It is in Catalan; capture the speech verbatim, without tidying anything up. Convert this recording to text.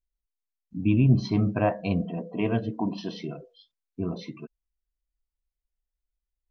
Vivim sempre entre treves i concessions, i la situació